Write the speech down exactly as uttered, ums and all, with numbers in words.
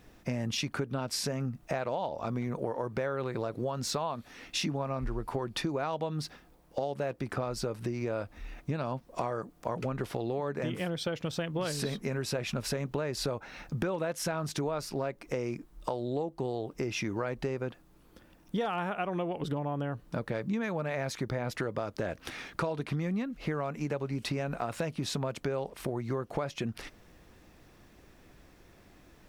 and she could not sing at all. I mean, or, or barely like one song. She went on to record two albums. All that because of the, uh, you know, our our wonderful Lord. The and intercession of Saint Blaise. Saint, intercession of Saint Blaise. So, Bill, that sounds to us like a, a local issue, right, David? Yeah, I, I don't know what was going on there. Okay. You may want to ask your pastor about that. Call to Communion here on E W T N. Uh, thank you so much, Bill, for your question.